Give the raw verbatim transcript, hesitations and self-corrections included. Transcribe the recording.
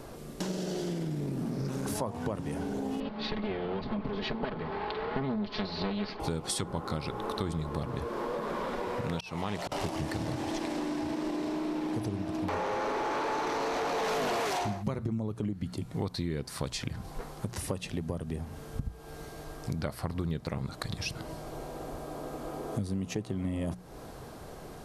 Факт Барби. Сергей, у вас там прозвище Барби. По-моему, сейчас заезд. Это все покажет, кто из них Барби. Наша маленькая кукленькая Барбичка. Который любит Барби-молоколюбитель. Вот ее и отфачили. Отфачили Барби. Да, Форду нет равных, конечно. Замечательные